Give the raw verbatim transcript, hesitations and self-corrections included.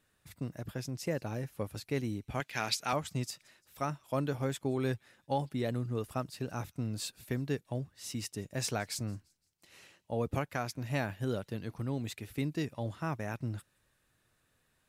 At præsentere dig for forskellige podcast-afsnit fra Rønde Højskole, og vi er nu nået frem til aftenens femte og sidste af slagsen. Og podcasten her hedder Den Økonomiske Finte og har været en